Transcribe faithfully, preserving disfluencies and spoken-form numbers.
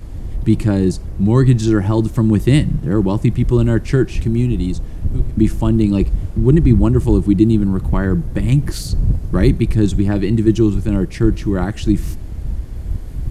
because mortgages are held from within. There are wealthy people in our church communities who can be funding, like, wouldn't it be wonderful if we didn't even require banks, right? Because we have individuals within our church who are actually